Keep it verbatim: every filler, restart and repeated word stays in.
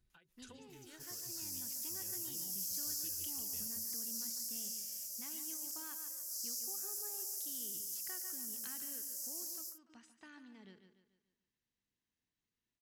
にせんじゅうはちねんのしちがつに実証実験を行っておりまして、内容は横浜駅近くにある高速バスターミナル